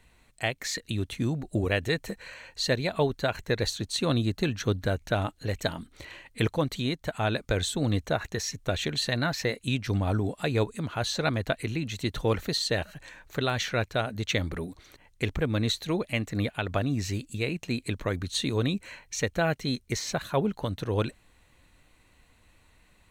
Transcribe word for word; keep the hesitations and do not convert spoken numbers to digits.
X, YouTube u Reddit ser jaqgħu taħt ir-restrizzjonijiet il-ġodda ta' l-età. Il-kontijiet għal persuni taħt is-sittax-il sena se jiġu magħluqa jew imħassra meta l-liġi tidħol fis-seħħ fil-għaxra ta' Diċembru. Il-Prim Ministru Anthony Albanese jgħid li l-projbizzjoni se tagħti s-saħħa u l-kontroll